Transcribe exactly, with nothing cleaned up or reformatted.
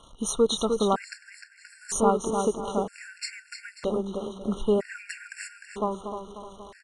He switched off the light beside the thick curtain window and peered fog.